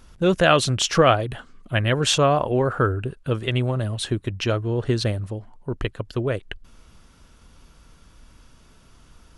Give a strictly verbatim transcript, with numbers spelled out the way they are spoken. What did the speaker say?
Though thousands tried, I never saw or heard of anyone else who could juggle his anvil or pick up the weight.